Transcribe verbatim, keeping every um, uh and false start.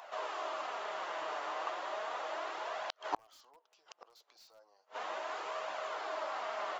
Маршрутки расписание.